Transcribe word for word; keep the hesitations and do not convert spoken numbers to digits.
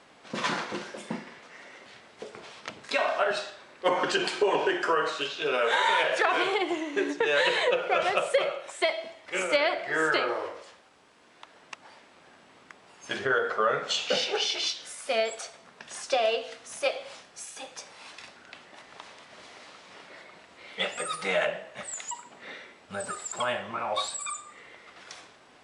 Oh, it just totally crushed the shit out of it. Drop it. It's dead. Drop it. Sit. Sit. Good sit. Girl. Stay. Did you hear it crunch? Shh, shh, shh. Sit. Stay. Sit. Sit. Yep, it's dead. Unless it's playing mouse.